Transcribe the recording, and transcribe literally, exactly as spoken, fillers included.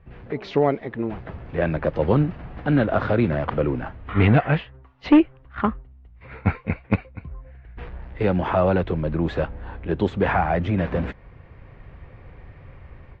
إكس واحد إكس واحد. لأنك تظن أن الآخرين يقبلونه. مناقش؟ سي خا. هي محاولة مدروسة لتصبح عجينة